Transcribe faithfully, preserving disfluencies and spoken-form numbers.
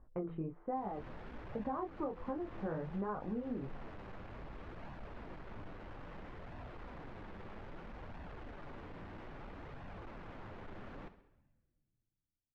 And she said, "The gods will punish her, not we."